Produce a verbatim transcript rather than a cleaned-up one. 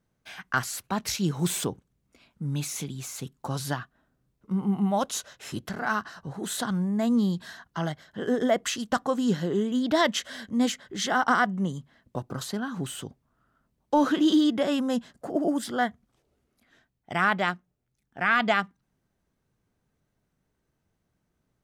A spatří husu. Myslí si koza. Moc chytrá husa není, ale lepší takový hlídač než žádný, poprosila husu. Ohlídej mi, kůzle. Ráda, ráda.